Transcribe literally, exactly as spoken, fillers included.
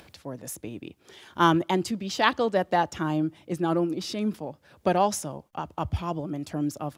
for this baby. Um, and to be shackled at that time is not only shameful, but also a, a problem in terms of